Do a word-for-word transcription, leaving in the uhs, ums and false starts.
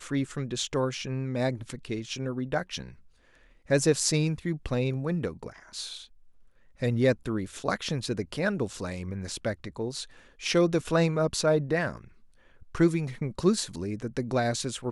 free from distortion, magnification, or reduction, as if seen through plain window glass. And yet the reflections of the candle flame in the spectacles showed the flame upside down, proving conclusively that the glasses were